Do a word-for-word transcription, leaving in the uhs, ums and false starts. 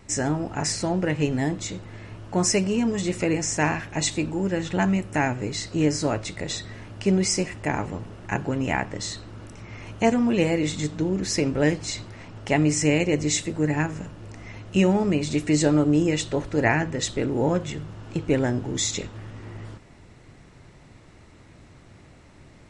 A sombra reinante, conseguíamos diferenciar as figuras lamentáveis e exóticas que nos cercavam, agoniadas. Eram mulheres de duro semblante que a miséria desfigurava e homens de fisionomias torturadas pelo ódio e pela angústia.